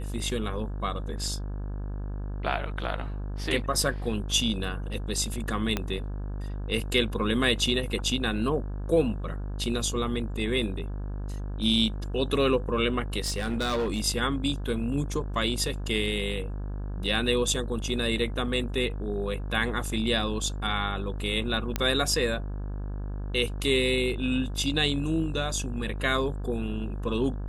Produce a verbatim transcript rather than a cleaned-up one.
beneficio en las dos partes. Claro, claro. Sí. ¿Qué pasa con China específicamente? Es que el problema de China es que China no compra, China solamente vende. Y otro de los problemas que se han dado y se han visto en muchos países que ya negocian con China directamente o están afiliados a lo que es la ruta de la seda, es que China inunda sus mercados con productos